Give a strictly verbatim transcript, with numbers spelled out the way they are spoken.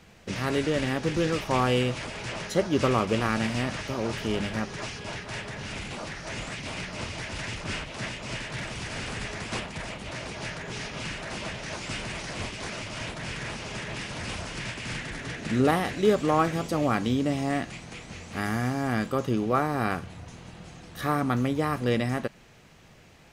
เป็นท่าเรื่อยๆนะฮะเพื่อนๆก็คอยเช็คอยู่ตลอดเวลานะฮะก็โอเคนะครับและเรียบร้อยครับจังหวะนี้นะฮะอ่าก็ถือว่าค่ามันไม่ยากเลยนะฮะ